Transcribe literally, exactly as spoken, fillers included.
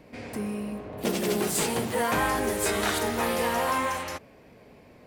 Ты, для тебя надежда моя.